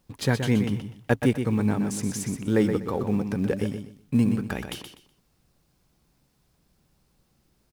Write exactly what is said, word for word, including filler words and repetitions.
ꯆꯥꯛꯂꯦꯟꯒꯤ ꯑꯇꯦꯛꯄ ꯃꯅꯥ-ꯃꯁꯤꯡꯁꯤꯡ ꯂꯩꯕ ꯀꯥꯎꯕ ꯃꯇꯝꯗ ꯑꯩ ꯅꯤꯡꯕ ꯀꯥꯏꯈꯤ꯫